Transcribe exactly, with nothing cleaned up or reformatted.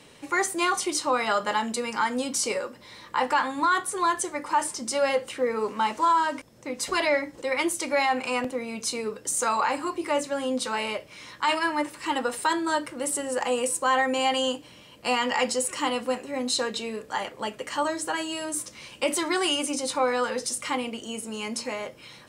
First nail tutorial that I'm doing on YouTube. I've gotten lots and lots of requests to do it through my blog, through Twitter, through Instagram, and through YouTube, so I hope you guys really enjoy it. I went with kind of a fun look. This is a Splatter Mani, and I just kind of went through and showed you like, like the colors that I used. It's a really easy tutorial. It was just kind of to ease me into it.